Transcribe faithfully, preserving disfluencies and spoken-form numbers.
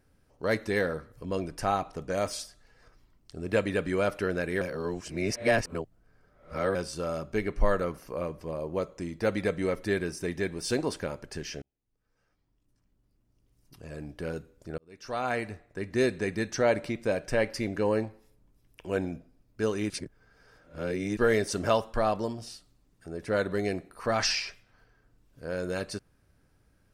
right there among the top, the best in the W W F during that era. No, as uh, big a part of, of uh, what the W W F did as they did with singles competition. And, uh, you know, they tried, they did, they did try to keep that tag team going when Bill Each uh, he experienced some health problems, and they tried to bring in Crush, and that just